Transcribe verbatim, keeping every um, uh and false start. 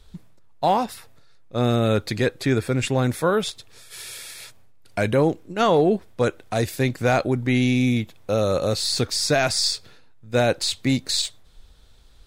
off uh, to get to the finish line first? I don't know, but I think that would be uh, a success that speaks